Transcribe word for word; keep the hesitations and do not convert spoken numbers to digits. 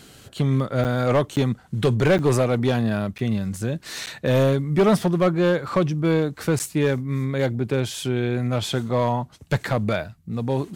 takim rokiem dobrego zarabiania pieniędzy. Biorąc pod uwagę choćby kwestię jakby też naszego P K B, no bo